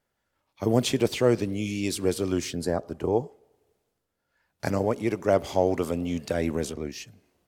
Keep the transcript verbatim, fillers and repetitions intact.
I want you to throw the New Year's resolutions out the door, and I want you to grab hold of a new day resolution.